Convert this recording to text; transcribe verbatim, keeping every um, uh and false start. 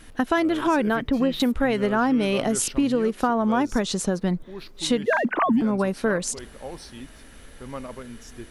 I find it hard not to wish and pray that I may as speedily follow my precious husband, should him away first.